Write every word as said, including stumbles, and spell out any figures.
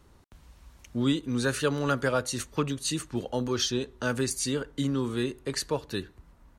Oui, nous affirmons l'impératif productif pour embaucher, investir, innover, exporter.